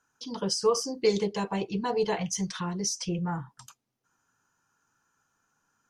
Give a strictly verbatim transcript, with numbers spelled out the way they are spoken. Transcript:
Ressourcen bildet dabei immer wieder ein zentrales Thema.